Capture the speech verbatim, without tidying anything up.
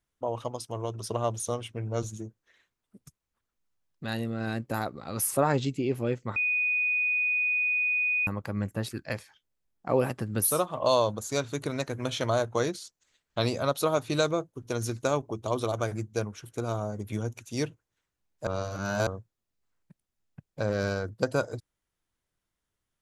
هو خمس مرات بصراحة، بس أنا مش من الناس دي. يعني ما انت بس الصراحه جي تي اي خمسة ما ما كملتهاش للاخر، اول حتت بس. بصراحة اه، بس هي الفكرة إنها كانت ماشية معايا كويس. يعني أنا بصراحة في لعبة كنت نزلتها وكنت عاوز ألعبها جدا وشفت لها ريفيوهات كتير. آه آه داتا